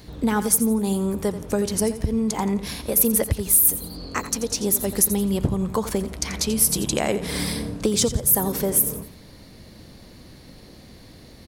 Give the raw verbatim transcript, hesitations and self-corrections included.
Now this morning the road has opened and it seems that police activity is focused mainly upon Gothic Tattoo Studio. The shop itself is